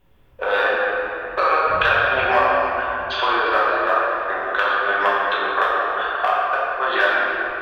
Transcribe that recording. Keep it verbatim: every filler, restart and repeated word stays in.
Każdy niech ma swoje zdanie, tak? Każdy niech ma do tego prawo. Ale tak jak powiedziałem,